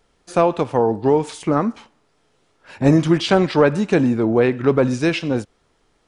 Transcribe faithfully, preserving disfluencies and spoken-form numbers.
out of our growth slump, and it will change radically the way globalization has